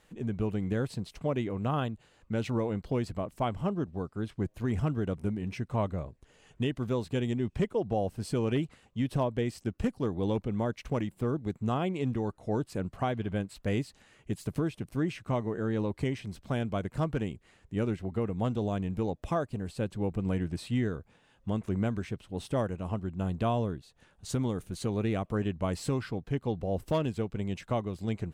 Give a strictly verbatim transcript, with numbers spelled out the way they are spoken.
In the building there since two thousand nine, Mesereau employs about five hundred workers, with three hundred of them in Chicago. Naperville's getting a new pickleball facility. Utah-based The Pickler will open March twenty-third with nine indoor courts and private event space. It's the first of three Chicago area locations planned by the company. The others will go to Mundelein and Villa Park and are set to open later this year. Monthly memberships will start at one hundred nine dollars. A similar facility operated by Social Pickleball Fun is opening in Chicago's Lincoln